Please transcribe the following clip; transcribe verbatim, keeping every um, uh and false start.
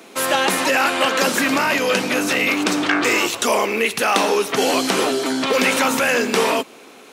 Der hat noch ganz viel Mayo im Gesicht. Ich komm nicht aus Burglo und nicht aus Wellendorf.